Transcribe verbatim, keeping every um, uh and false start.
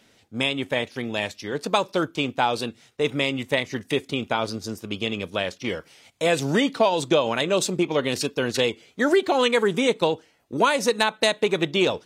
manufacturing last year. It's about thirteen thousand. They've manufactured fifteen thousand since the beginning of last year. As recalls go, and I know some people are going to sit there and say, you're recalling every vehicle. Why is it not that big of a deal?